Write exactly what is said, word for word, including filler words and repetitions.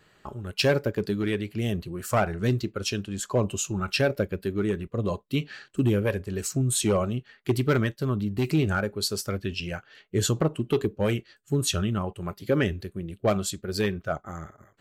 una certa categoria di clienti, vuoi fare il venti per cento di sconto su una certa categoria di prodotti, tu devi avere delle funzioni che ti permettono di declinare questa strategia e soprattutto che poi funzionino automaticamente. Quindi quando si presenta a